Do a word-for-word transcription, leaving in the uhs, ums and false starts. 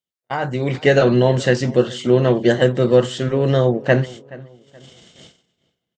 قعد يقول كده وان هو مش هيسيب برشلونة وبيحب برشلونة وكان